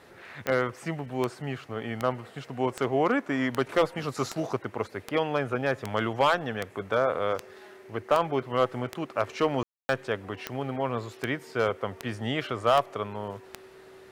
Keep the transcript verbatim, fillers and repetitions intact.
Всім би було смішно, і нам смішно було це говорити, і батькам смішно це слухати просто. Які онлайн-заняття малюванням, якби, да, ви там будете малювати, ми тут, а в чому заняття, якби, чому не можна зустрітися там пізніше, завтра, ну...